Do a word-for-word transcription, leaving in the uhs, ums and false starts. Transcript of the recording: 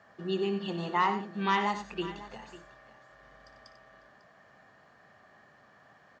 recibido en general malas críticas.